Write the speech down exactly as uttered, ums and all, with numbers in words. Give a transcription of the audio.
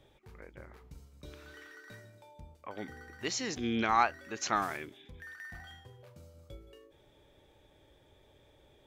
But, uh, um, this is not the time.